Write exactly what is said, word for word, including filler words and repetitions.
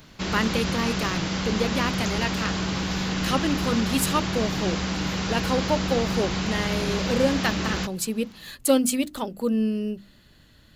บ้านใกล้ๆกันเป็นญาติๆกันนี่แหละค่ะเขาเป็นคนที่ชอบโกหกและเขาก็โกหกในเรื่องต่างๆของชีวิตจนชีวิตของคุณ